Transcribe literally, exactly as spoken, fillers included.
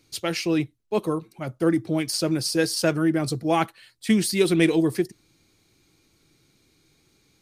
especially Booker, who had thirty points, seven assists, seven rebounds, a block, two steals, and made over fifty.